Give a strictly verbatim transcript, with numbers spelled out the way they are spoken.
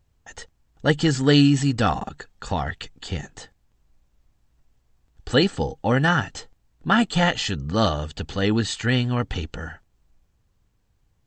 like his lazy dog, Clark Kent. Playful or not, my cat should love to play with string or paper.